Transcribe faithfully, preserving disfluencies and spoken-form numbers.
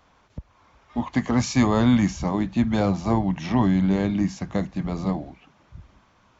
Ух ты, красивая Алиса. Ой, тебя зовут Джой или Алиса? Как тебя зовут?